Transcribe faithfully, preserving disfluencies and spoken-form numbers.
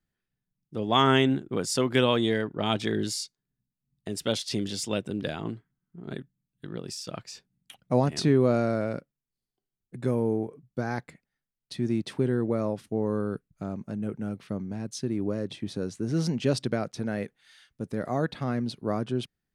The line was so good all year. Rodgers and special teams just let them down. It, it really sucks. I want Damn. to uh, go back to the Twitter well for um, a note nug from Mad City Wedge, who says, this isn't just about tonight, but there are times Rodgers